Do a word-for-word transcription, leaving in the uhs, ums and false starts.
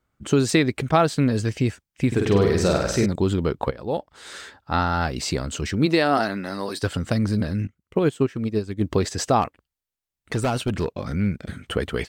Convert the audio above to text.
So as I say, the comparison is the Thief Thief of Joy is a saying that goes about quite a lot. Uh, you see it on social media and, and all these different things, and, and probably social media is a good place to start, because that's what in twenty